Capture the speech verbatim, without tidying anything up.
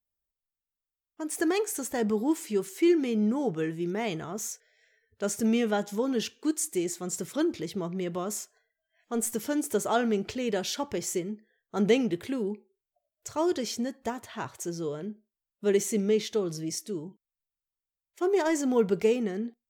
Wann's du meinst, dass dein Beruf jo viel mehr nobel wie meiners, dass du mir wat wunnisch gut stehst, wann's du freundlich mit mir bist, wann's du findest, dass all mein Kleider schoppig sind, an denk de Clou, trau dich nicht dat hart zu soen, weil ich sie mehr stolz wie's du. Wenn wir also mal begegnen,